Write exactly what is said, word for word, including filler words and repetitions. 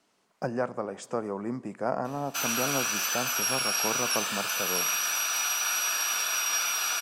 Al llarg de la història olímpica han anat canviant les distàncies a recórrer pels marxadors.